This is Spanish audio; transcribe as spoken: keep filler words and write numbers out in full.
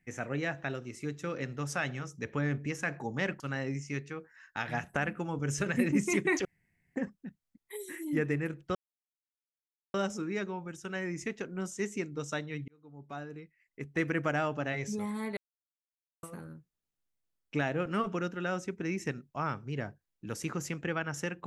desarrolla hasta los dieciocho en dos años, después empieza a comer con persona de dieciocho, a gastar como persona de dieciocho y a tener to toda su vida como persona de dieciocho. No sé si en dos años yo como padre esté preparado para eso. Claro. Claro, no, por otro lado siempre dicen, ah, mira, los hijos siempre van a ser